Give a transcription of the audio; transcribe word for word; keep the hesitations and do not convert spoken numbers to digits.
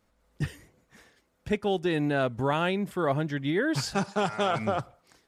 Pickled in uh, brine for a hundred years. um,